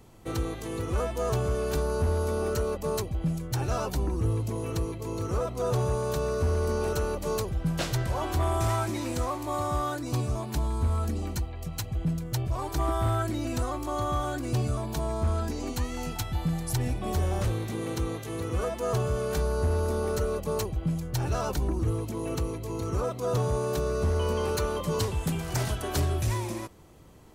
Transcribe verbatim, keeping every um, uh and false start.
Robo, robo, I love robo, robo, robo, robo. Oh money, oh money, oh money. Oh money, oh money, oh money. Speak me that robo, robo, robo, robo. I love robo, robo, robo.